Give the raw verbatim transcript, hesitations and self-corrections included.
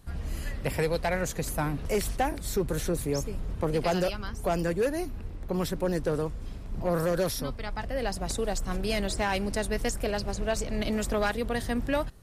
Deje de votar a los que están. Está súper sucio, sí, porque cuando, cuando llueve, ¿cómo se pone todo? Horroroso. No, pero aparte de las basuras también, o sea, hay muchas veces que las basuras en, en nuestro barrio, por ejemplo,